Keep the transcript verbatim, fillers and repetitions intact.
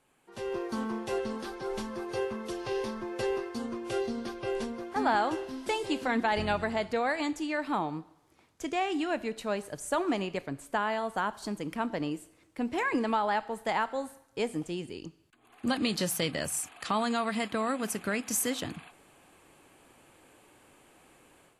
Hello, thank you for inviting Overhead Door into your home. Today you have your choice of so many different styles, options, and companies. Comparing them all apples to apples isn't easy. Let me just say this, calling Overhead Door was a great decision.